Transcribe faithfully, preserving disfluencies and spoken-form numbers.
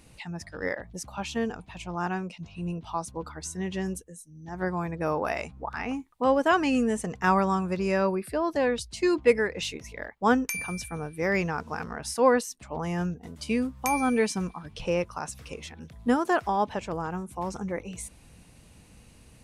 chemist career. This question of petrolatum containing possible carcinogens is never going to go away. Why? Well, without making this an hour-long video, we feel there's two bigger issues here. One, it comes from a very not glamorous source, petroleum, and two, falls under some archaic classification. Know that all petrolatum falls under a